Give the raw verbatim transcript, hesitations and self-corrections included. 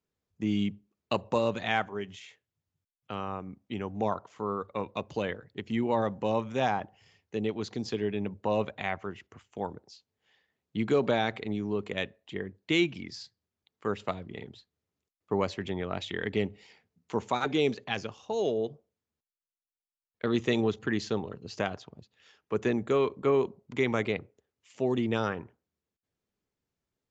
the above average, um, you know, mark for a, a player. If you are above that, then it was considered an above average performance. You go back and you look at Jared Dagey's first five games for West Virginia last year. Again, for five games as a whole, everything was pretty similar, the stats wise. But then go go game by game. forty-nine,